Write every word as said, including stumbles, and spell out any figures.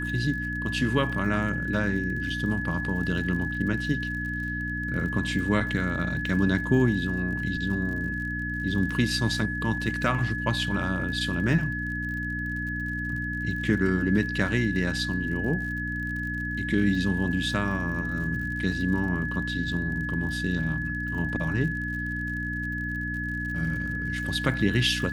précis. Quand tu vois par là, là justement par rapport au dérèglement climatique, euh, quand tu vois qu'à, qu'à Monaco, ils ont, ils, ont, ils ont pris cent cinquante hectares, je crois, sur la, sur la mer, et que le, le mètre carré, il est à cent mille euros, et qu'ils ont vendu ça euh, quasiment quand ils ont commencé à, à en parler. Euh, je pense pas que les riches soient